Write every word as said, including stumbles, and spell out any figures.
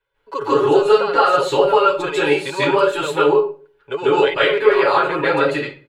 రోజంతా అలా సోఫాలో కూర్చొని సినిమాలు చూస్తున్నావు. నువ్వు బయటకు వెళ్ళి ఆడుకుంటే మంచిది.